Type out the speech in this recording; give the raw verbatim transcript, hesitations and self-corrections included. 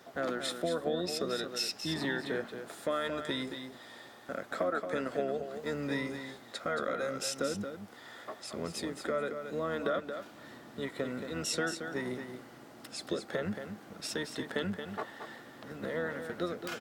Now there's four holes so that it's easier to find the uh, cotter pin hole in the tie rod end stud. So once you've got it lined up, you can insert the split pin, the safety pin, in there, and if it doesn't